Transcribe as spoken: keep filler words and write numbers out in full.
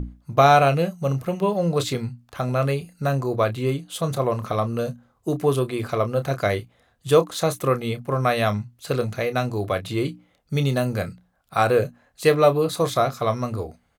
बारानो मोनफ्रोमबो अंगसिम थांनानै नांगौ बादियै सनसालन खालामनो उपयोगी खालामनो थाखाय योग शास्त्रनि प्राणायाम सोलोंथाय नांगौ बादियै मिनिनांगोन आरो जेब्लाबो सरसा खालामनांगौ।